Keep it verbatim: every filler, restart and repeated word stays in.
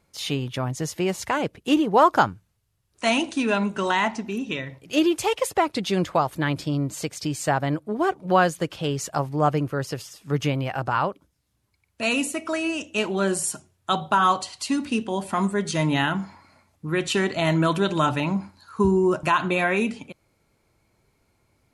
She joins us via Skype. Edie, welcome. Thank you. I'm glad to be here. Edie, take us back to June twelfth, nineteen sixty-seven. What was the case of Loving versus Virginia about? Basically, it was about two people from Virginia, Richard and Mildred Loving, who got married